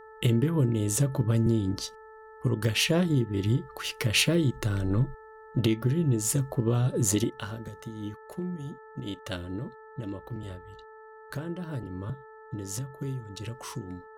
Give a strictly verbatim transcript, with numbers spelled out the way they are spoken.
Embeho neeza kuba nyingi kuruga shaaha ibiri kuhika shaaha itaano, diguri niziza kuba ziri ahagati y'ikumi n'itaano na makumi abiri kandi ahanyuma niziza kweyongyera kushuuma.